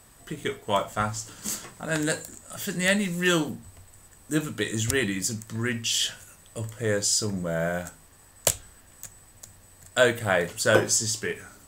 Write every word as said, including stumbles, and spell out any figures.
pick it up quite fast. And then let, I think the only real, the other bit is really is a bridge up here somewhere. Okay, so it's this bit.